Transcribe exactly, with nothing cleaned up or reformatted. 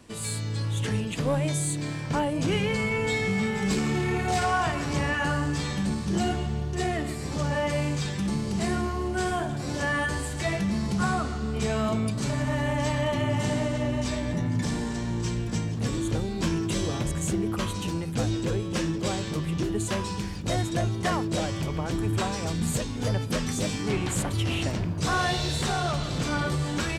Strange voice I hear, I am. Look this way in the landscape on your bed. There's no need to ask a silly question. If I know you, I hope you do the same. There's no doubt I'd hope I could fly. I'm sitting in a fix, it's really such a shame. I'm so hungry.